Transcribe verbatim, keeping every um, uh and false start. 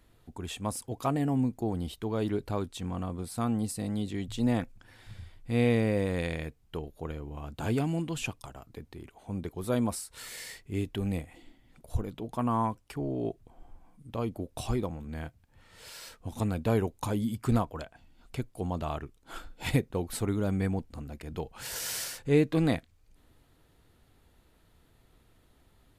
お送りします。お金の向こうに人がいる、田内学さん、にせんにじゅういちねん。えー、っとこれはダイヤモンド社から出ている本でございます。えーとねこれどうかな、今日だいごかいだもんね。わかんない、だいろっかい行くな、これ結構まだあるえっとそれぐらいメモったんだけど、えーとね